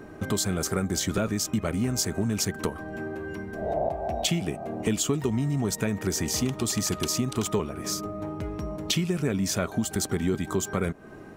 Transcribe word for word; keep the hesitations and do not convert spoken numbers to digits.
altos en las grandes ciudades y varían según el sector. Chile, el sueldo mínimo está entre seiscientos y setecientos dólares. Chile realiza ajustes periódicos para